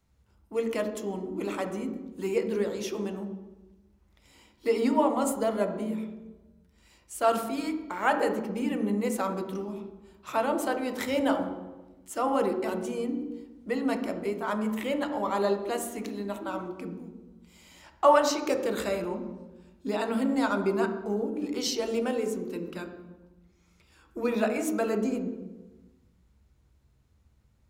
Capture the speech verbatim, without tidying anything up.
والكرتون والحديد اللي يقدروا يعيشوا منه. لقيوها مصدر ربيح. صار في عدد كبير من الناس عم بتروح، حرام صاروا يتخانقوا. تصوري قاعدين بالمكبات عم يتخانقوا على البلاستيك اللي نحن عم نكبه. أول شي كتر خيرهم، لأنه هن عم بنقوا الاشياء اللي ما لازم تنكب. والرئيس بلدية